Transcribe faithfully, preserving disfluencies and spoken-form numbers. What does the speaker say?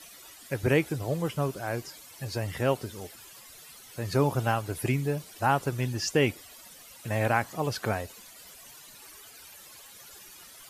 Er breekt een hongersnood uit en zijn geld is op. Zijn zogenaamde vrienden laten hem in de steek en hij raakt alles kwijt.